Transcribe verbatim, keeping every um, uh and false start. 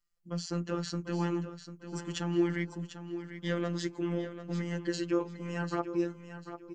Bastante, bastante bueno. Se escucha muy rico. Y hablando así como comida, qué sé yo, comida rápida.